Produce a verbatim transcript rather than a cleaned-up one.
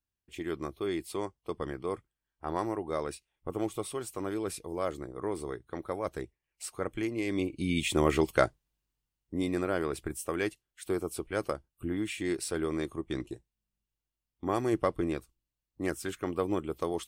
Очередно то яйцо, то помидор, а мама ругалась, потому что соль становилась влажной, розовой, комковатой, с вкраплениями яичного желтка. Мне не нравилось представлять, что это цыплята, клюющие соленые крупинки. Мамы и папы нет. Нет, слишком давно для того, чтобы